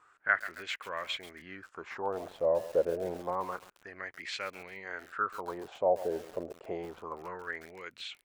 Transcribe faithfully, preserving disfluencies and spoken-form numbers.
After this crossing, the youth assured himself that at any moment they might be suddenly and fearfully assaulted from the caves of the lowering woods.